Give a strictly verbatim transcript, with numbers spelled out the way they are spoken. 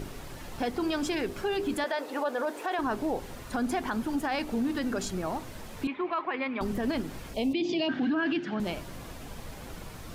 대통령실 풀기자단 일원으로 촬영하고 전체 방송사에 공유된 것이며 비속어 관련 영상은 엠비씨가 보도하기 전에